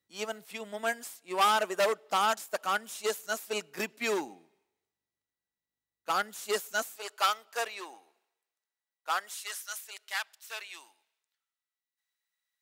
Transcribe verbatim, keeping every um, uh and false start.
Even few moments you are without thoughts, the consciousness will grip you. Consciousness will conquer you. Consciousness will capture you.